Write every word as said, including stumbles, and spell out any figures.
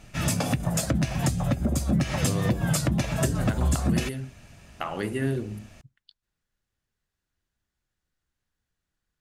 Ờ, tính là nó cũng tội chứ, tội chứ.